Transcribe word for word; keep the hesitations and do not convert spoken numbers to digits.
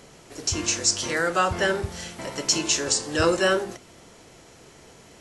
The teachers care about them, that the teachers know them.